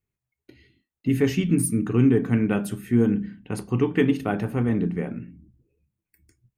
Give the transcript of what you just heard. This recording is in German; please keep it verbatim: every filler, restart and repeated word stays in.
Die verschiedensten Gründe können dazu führen, dass Produkte nicht weiter verwendet werden.